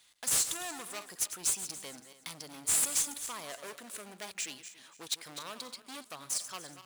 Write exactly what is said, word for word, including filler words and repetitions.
A storm of rockets preceded them, and an incessant fire opened from the battery, which commanded the advanced column.